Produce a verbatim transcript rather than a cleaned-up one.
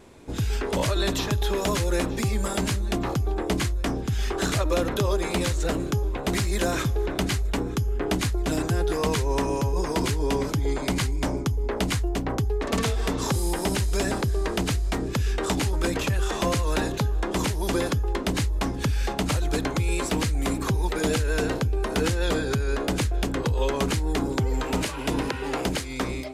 حال چطوره بی من؟ خبرداری ازم بیره نه نداری. خوبه خوبه که حالت خوبه، قلبت میزون میکوبه آرومی.